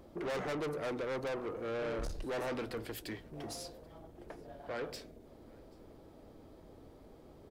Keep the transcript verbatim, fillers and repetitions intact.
one hundred and another uh, one hundred fifty. Yes. Right?